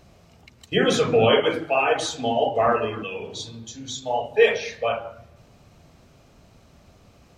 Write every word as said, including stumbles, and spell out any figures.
Here is a boy with five small barley loaves and two small fish, but